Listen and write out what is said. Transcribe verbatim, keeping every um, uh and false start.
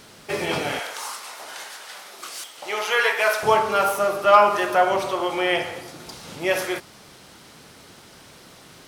Неужели Господь нас создал для того, чтобы мы несколько